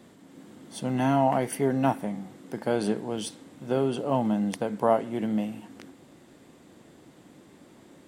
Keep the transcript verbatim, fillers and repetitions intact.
So now I fear nothing, because it was those omens that brought you to me.